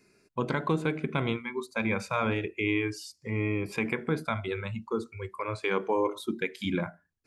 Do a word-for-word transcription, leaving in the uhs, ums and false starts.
Otra cosa que también me gustaría saber es, eh, sé que pues también México es muy conocido por su tequila.